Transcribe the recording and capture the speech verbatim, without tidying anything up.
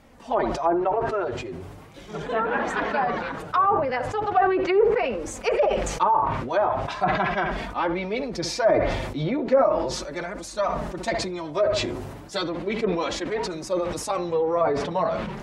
Point, I'm not a virgin. Are we? That's not the way we do things, is it? Ah, well, I've been meaning to say, you girls are going to have to start protecting your virtue so that we can worship it and so that the sun will rise tomorrow.